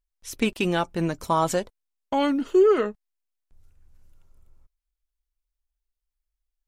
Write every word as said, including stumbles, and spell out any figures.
speaking up in the closet. I'm here.